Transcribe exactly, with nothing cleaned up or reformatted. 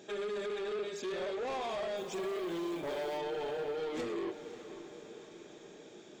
千万军侯。